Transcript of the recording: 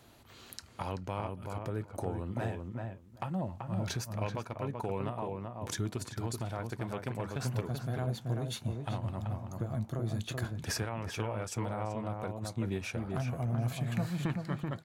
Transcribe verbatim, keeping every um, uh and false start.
alba kapely Kolna. Ne, ne. Ano, ano, přes alba kapely Kolna a u příležitosti toho jsme hráli v takovém velkém orchestru. Jsme hráli společně. Ano, ano, ano. Taková improvizačka. Ty jsi hrál na čelo a já jsem hrál na perkusní věše. Ano, ano, na všechno.